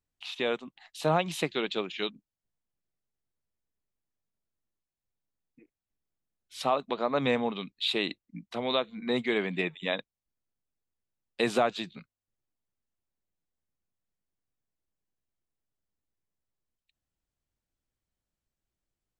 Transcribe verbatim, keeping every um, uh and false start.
İşte yaratın. Sen hangi sektöre çalışıyordun? Sağlık Bakanlığı'nda memurdun. Şey, tam olarak ne görevindeydin yani? Eczacıydın.